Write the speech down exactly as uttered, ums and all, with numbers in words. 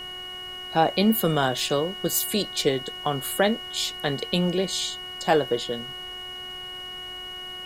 Her infomercial was featured on French and English television.